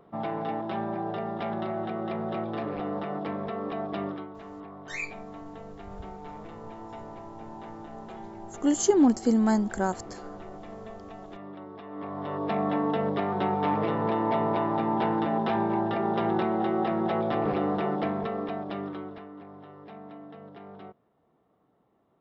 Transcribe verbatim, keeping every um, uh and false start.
Включи мультфильм Майнкрафт.